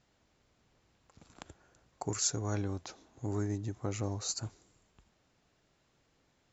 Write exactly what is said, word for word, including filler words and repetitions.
курсы валют выведи пожалуйста